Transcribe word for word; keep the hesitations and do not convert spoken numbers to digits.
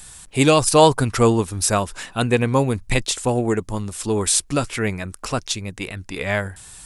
He lost all control of himself and in a moment pitched forward upon the floor, spluttering and clutching at the empty air.